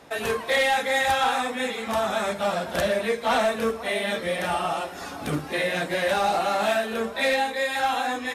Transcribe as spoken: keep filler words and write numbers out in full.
लुटिया गया मेरी माँ का तरीका लुटिया गया लुटिया गया लुटिया गया।